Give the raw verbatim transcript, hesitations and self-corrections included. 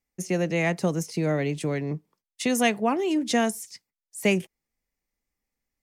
this the other day. I told this to you already, Jordan. She was like, why don't you just say